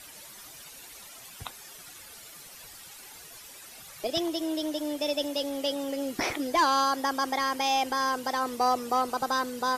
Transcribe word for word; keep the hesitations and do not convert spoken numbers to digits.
Ding ding ding ding ding ding ding ding ding dum dum bum bum bum bum bum bum bum bum bum.